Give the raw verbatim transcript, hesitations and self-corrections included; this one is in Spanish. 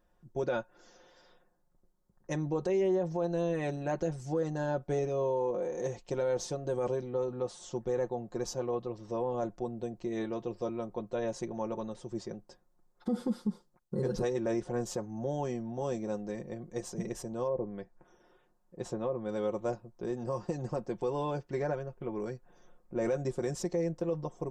Puta, en botella ya es buena, en lata es buena, pero es que la versión de barril lo, lo supera con creces a los otros dos, al punto en que los otros dos lo encontráis así como loco no es suficiente. Mira tú. ¿Cachai? La diferencia es muy, muy grande, es, es- es enorme, es enorme, de verdad. Te- No, no te puedo explicar a menos que lo probéis. La gran diferencia que hay entre los dos